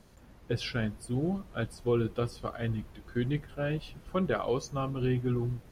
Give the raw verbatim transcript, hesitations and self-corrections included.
Es scheint so, als wolle das Vereinigte Königreich von der Ausnahmeregelung